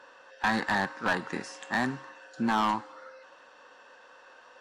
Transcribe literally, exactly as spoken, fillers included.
I add like this, and now